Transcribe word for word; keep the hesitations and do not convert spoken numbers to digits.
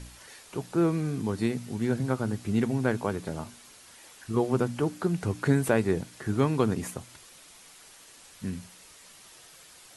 조금 뭐지 우리가 생각하는 비닐봉다리 과자 있잖아. 그거보다 조금 더 큰 사이즈 그건 거는 있어. 음.